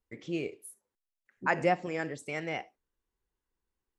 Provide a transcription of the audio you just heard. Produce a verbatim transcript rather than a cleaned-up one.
your kids. I definitely understand that.